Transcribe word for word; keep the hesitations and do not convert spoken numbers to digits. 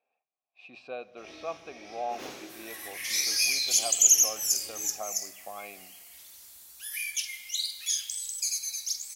She said there's something wrong with the vehicle. She says we've been having to charge this every time we find